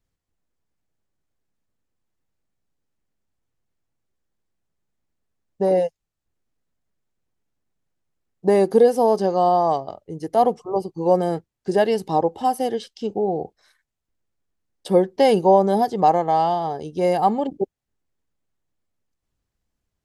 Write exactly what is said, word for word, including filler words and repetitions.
네. 네, 그래서 제가 이제 따로 불러서 그거는 그 자리에서 바로 파쇄를 시키고 절대 이거는 하지 말아라. 이게 아무리